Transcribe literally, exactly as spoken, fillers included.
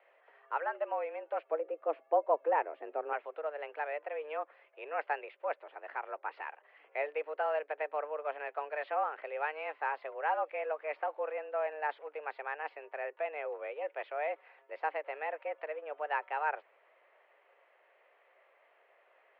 Hablan de movimientos políticos poco claros en torno al futuro del enclave de Treviño y no están dispuestos a dejarlo pasar. El diputado del P T por Burgos en el Congreso, Ángel Ibáñez, ha asegurado que lo que está ocurriendo en las últimas semanas entre el P N V y el P S O E les hace temer que Treviño pueda acabar